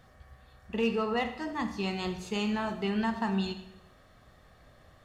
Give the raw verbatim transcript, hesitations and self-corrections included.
Rigoberto nació en el seno de una familia